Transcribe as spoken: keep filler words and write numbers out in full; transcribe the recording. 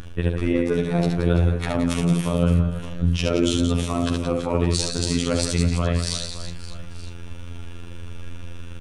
It appeared that Caterpillar had come from the foam and chosen the front of her bodice as his resting place.